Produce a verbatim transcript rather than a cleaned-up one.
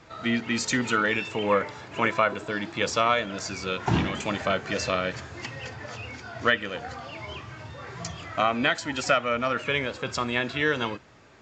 These, these tubes are rated for twenty-five to thirty P S I, and this is a you know twenty-five P S I regulator. Um, next, we just have another fitting that fits on the end here, and then we'll